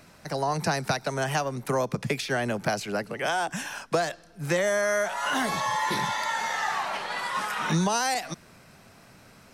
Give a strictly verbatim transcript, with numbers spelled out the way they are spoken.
like a long time. In fact, I'm going to have them throw up a picture. I know pastors act like, ah, but they're, my...